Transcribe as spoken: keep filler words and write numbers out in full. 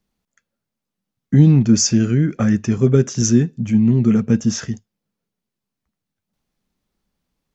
Une de ces rues a été rebaptisée du nom de la pâtisserie.